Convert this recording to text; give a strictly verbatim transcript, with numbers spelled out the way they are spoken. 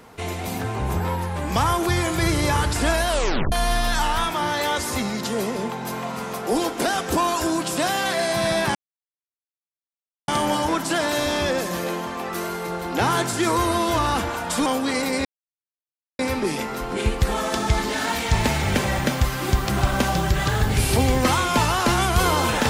Mawimbi yache ama yasije, upepo uje ama uje, najua tuwimbi